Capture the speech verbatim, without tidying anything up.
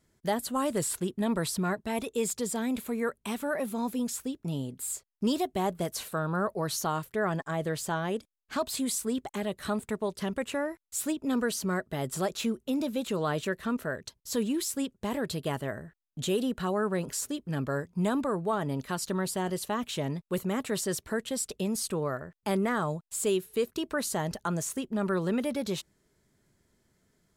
That's why the Sleep Number Smart Bed is designed for your ever-evolving sleep needs. Need a bed that's firmer or softer on either side? Helps you sleep at a comfortable temperature? Sleep Number Smart Beds let you individualize your comfort, so you sleep better together. J D Power ranks Sleep Number number one in customer satisfaction with mattresses purchased in-store. And now, save fifty percent on the Sleep Number Limited Edition.